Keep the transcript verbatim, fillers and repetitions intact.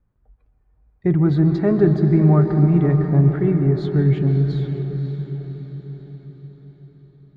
It was intended to be more comedic than previous versions.